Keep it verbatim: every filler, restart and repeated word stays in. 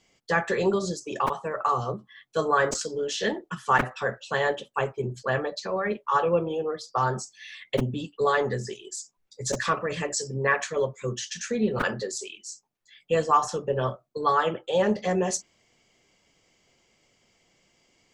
Doctor Ingalls is the author of The Lyme Solution, a five-part plan to fight the inflammatory autoimmune response and beat Lyme disease. It's a comprehensive and natural approach to treating Lyme disease. He has also been a Lyme and M S